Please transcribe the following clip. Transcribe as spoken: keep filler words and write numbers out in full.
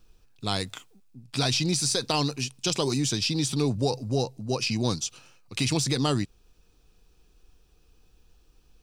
Like, like she needs to set down, just like what you said, she needs to know what what what she wants. Okay, she wants to get married.